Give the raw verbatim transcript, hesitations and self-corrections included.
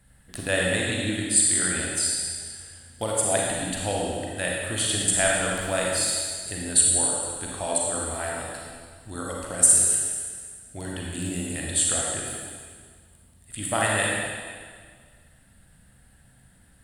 Today, maybe you've experienced what it's like to be told that Christians have no place in this work because we're violent, we're oppressive, we're demeaning and destructive. If you find that